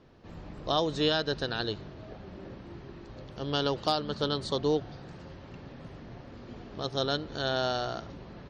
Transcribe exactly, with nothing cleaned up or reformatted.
أو زيادة عليه. أما لو قال مثلا صدوق مثلا